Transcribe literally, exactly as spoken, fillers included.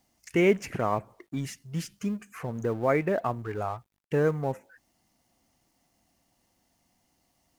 Stagecraft is distinct from the wider umbrella term of